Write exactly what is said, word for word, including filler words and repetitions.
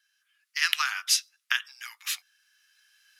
and labs at KnowBe four.